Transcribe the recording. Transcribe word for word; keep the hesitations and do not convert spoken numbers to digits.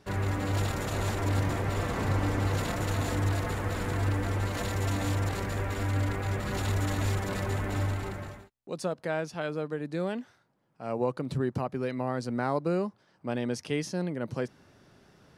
What's up, guys? How's everybody doing? Uh, welcome to Repopulate Mars in Malibu. My name is Kaysen. I'm going to play...